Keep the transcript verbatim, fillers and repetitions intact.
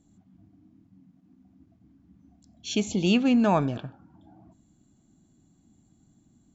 счастливый номер